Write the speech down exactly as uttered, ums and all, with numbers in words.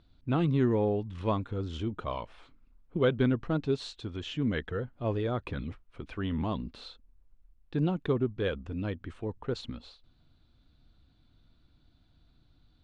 Nine-year-old Vanka Zhukov, who had been apprenticed to the shoemaker Alyakhin for three months, did not go to bed the night before Christmas.